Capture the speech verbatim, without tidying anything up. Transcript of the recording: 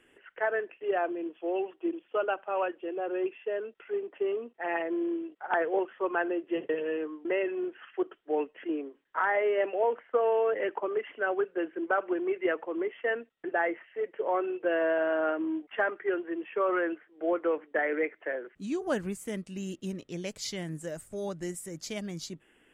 Currently, I'm involved in solar power generation, printing, and I also manage a men's football team. I am also a commissioner with the Zimbabwe Media Commission, and I sit on the um, Champions Insurance Board of Directors. You were recently in elections for this uh, chairmanship.